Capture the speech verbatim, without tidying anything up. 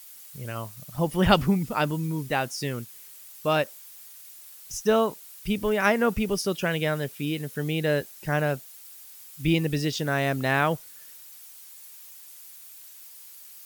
You know, hopefully I'll be, I'll be moved out soon. But still, people, I know people still trying to get on their feet. And for me to kind of be in the position I am now,